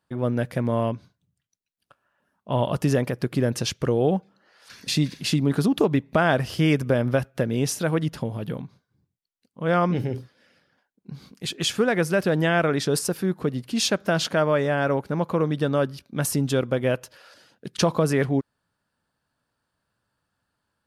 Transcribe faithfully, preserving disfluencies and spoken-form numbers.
van nekem a, a, a tizenkettő kilences Pro, és így, és így mondjuk az utóbbi pár hétben vettem észre, hogy itthon hagyom. Olyan, uh-huh. és, és főleg ez lehet, hogy a nyárral is összefügg, hogy így kisebb táskával járok, nem akarom így a nagy messenger baget, csak azért húr